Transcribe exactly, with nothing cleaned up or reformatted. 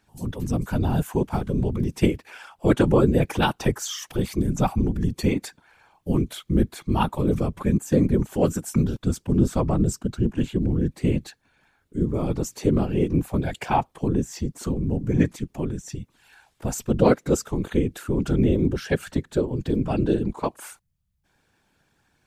und unserem Kanal Fuhrpark und Mobilität. Heute wollen wir Klartext sprechen in Sachen Mobilität und mit Marc-Oliver Prinzing, dem Vorsitzenden des Bundesverbandes Betriebliche Mobilität, über das Thema reden, von der Car Policy zur Mobility Policy. Was bedeutet das konkret für Unternehmen, Beschäftigte und den Wandel im Kopf?